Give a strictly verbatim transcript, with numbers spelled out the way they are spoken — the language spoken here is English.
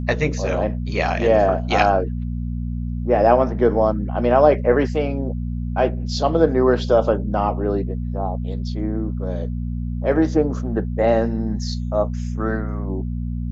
I think so. Right? Yeah. Yeah. Yeah. Uh, yeah, that one's a good one. I mean, I like everything. I some of the newer stuff I've not really been that into, but everything from the Bends up through